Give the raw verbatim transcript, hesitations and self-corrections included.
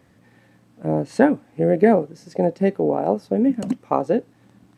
Uh, so, here we go. This is going to take a while, so I may have to pause it.